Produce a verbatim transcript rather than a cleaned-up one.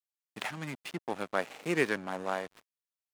How many people have I hated in my life?